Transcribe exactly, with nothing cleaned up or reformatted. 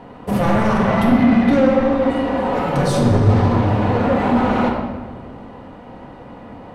farà tutto da solo.